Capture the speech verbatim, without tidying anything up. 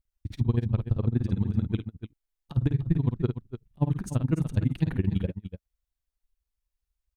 പോയ ഭർത്താവിന്റെ ജന്മദിനത്തിൽ അദ്ദേഹത്തെ ഓർത്ത് അവൾക്ക് സങ്കടം സഹിക്കാൻ കഴിഞ്ഞില്ല.